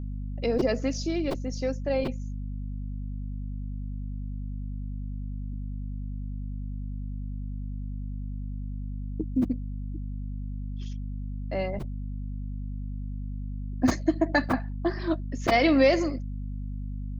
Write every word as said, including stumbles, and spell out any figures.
Eu já assisti, já assisti os três. É. Sério mesmo?